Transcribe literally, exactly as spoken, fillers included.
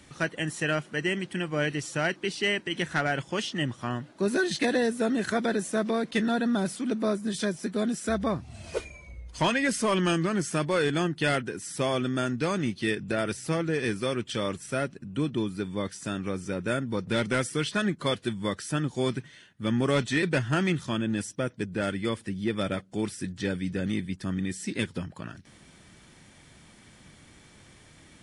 بخواد انصراف بده میتونه وارد سایت بشه، بگه خبر خوش نمیخوام. گزارشگر اعزامی خبر سبا کنار مسئول بازنشستگان سبا. خانه سالمندان سبا اعلام کرد سالمندانی که در سال هزار و چهارصد دو دوز واکسن را زدند با در دست داشتن کارت واکسن خود و مراجعه به همین خانه نسبت به دریافت یک ورق قرص جویدنی ویتامین سی اقدام کنند.